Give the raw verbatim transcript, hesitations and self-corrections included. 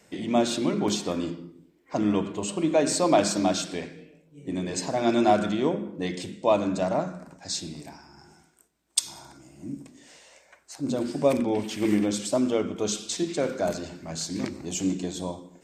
임하심을 보시더니 하늘로부터 소리가 있어 말씀하시되 이는 내 사랑하는 아들이요 내 기뻐하는 자라 하시니라. 아멘. 삼 장 후반부 지금 읽은 십삼 절부터 십칠 절까지 말씀은 예수님께서